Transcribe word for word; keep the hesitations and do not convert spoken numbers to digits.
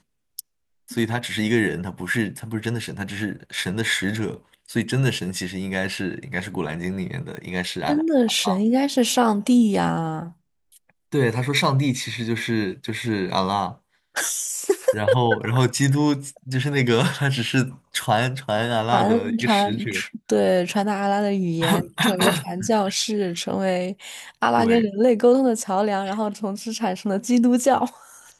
所以他只是一个人，他不是他不是真的神，他只是神的使者。所以真的神其实应该是应该是《古兰经》里面的，应该是安。真的神应该是上帝呀。对，他说上帝其实就是就是安拉，然后然后基督就是那个他只是传传安拉的一个传传使者。对传达阿拉的语言，成为传教士，成为阿拉跟对人类沟通的桥梁，然后从此产生了基督教。